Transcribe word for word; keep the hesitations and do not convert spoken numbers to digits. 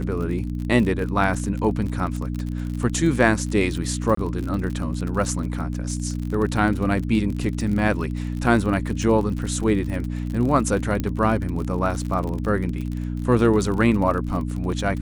ability, ended at last in open conflict. For two vast days we struggled in undertones and wrestling contests. There were times when I beat and kicked him madly, times when I cajoled and persuaded him, and once I tried to bribe him with the last bottle of Burgundy, for there was a rainwater pump from which I